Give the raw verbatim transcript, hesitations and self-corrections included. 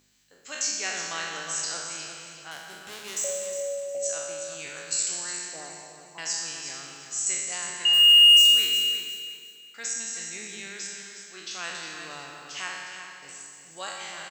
put together my list of the uh, the biggest of the year, the story as we um, sit back. This week, Christmas and New Year's, we try to uh, cap what happened.